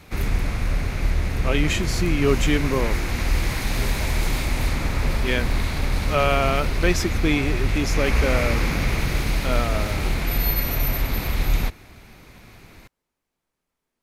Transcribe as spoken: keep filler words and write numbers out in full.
Oh, you should see Yojimbo. Yeah. Uh, basically, he's like a... Uh,